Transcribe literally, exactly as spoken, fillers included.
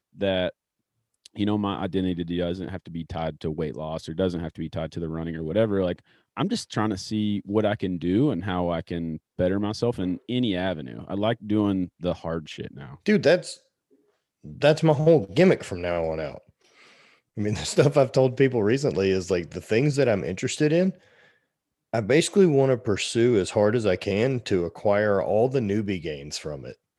that, you know, my identity doesn't have to be tied to weight loss or doesn't have to be tied to the running or whatever. Like, I'm just trying to see what I can do and how I can better myself in any avenue. I like doing the hard shit now. Dude, that's, that's my whole gimmick from now on out. I mean, the stuff I've told people recently is like the things that I'm interested in, I basically want to pursue as hard as I can to acquire all the newbie gains from it.